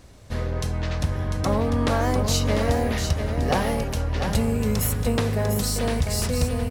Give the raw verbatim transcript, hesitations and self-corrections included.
On my chair, like, do you think I'm sexy?